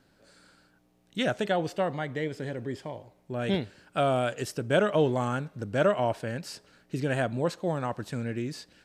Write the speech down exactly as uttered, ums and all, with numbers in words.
Yeah, I think I would start Mike Davis ahead of Breece Hall. Like, hmm. uh, it's the better O-line, the better offense. He's going to have more scoring opportunities.